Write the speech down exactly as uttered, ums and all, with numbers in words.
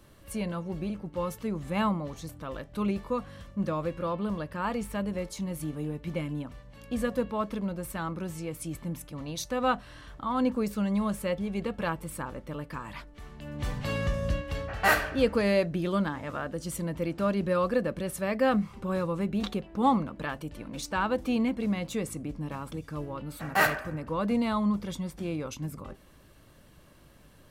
na ovu biljku postaju veoma učestale, toliko da ovaj problem lekari sada već nazivaju epidemijom. I zato je potrebno da se ambrozija sistemski uništava, a oni koji su na nju osetljivi da prate savete lekara. Iako je bilo najava da će se na teritoriji Beograda pre svega pojav ove biljke pomno pratiti i uništavati, ne primećuje se bitna razlika u odnosu na prethodne godine, a unutrašnjost je još nezgodna.